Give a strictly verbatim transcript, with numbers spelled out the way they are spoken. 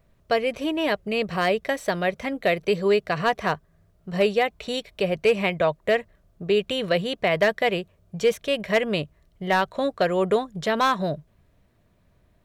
परिधि ने अपने भाई का समर्थन करते हुए कहा था, भैया ठीक कहते हैं डॉक्टर, बेटी वही पैदा करे, जिसके घर में, लाखों करोड़ों जमा हों।